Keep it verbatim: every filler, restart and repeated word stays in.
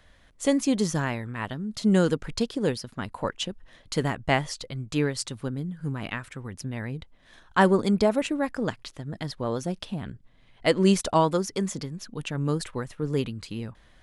Since you desire, madam, to know the particulars of my courtship to that best and dearest of women whom I afterwards married, I will endeavour to recollect them as well as I can, at least all those incidents which are most worth relating to you.